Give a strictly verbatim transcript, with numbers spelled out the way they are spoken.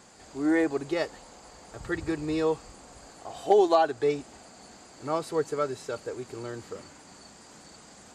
we were able to get a pretty good meal, a whole lot of bait, and all sorts of other stuff that we can learn from.